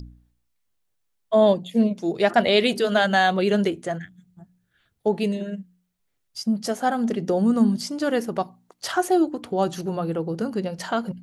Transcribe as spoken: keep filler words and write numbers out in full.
어, 중부. 약간 애리조나나 뭐 이런 데 있잖아. 거기는 진짜 사람들이 너무너무 친절해서 막 차 세우고 도와주고 막 이러거든. 그냥 차 그냥